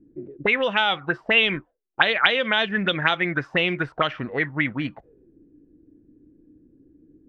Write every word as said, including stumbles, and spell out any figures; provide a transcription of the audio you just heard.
they will have the same. I, I imagine them having the same discussion every week.